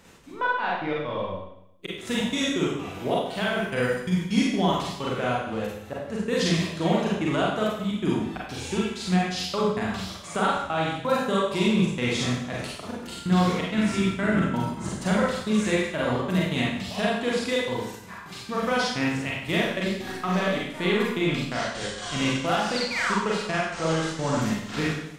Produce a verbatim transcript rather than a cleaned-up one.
Mario! It's a you! What character do you want to put a battle with? That decision is going to be left up to you at the Super Smash Showdown. Stop by U S L Gaming Station at Kino A M C Terminal September twenty-sixth at eleven A M Test your skills, refreshments, and get ready to combat your favorite gaming character in a classic Super Smash Bros. Tournament.